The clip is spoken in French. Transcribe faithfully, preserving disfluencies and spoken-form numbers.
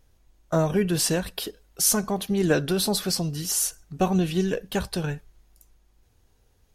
un rue de Sercq, cinquante mille deux cent soixante-dix Barneville-Carteret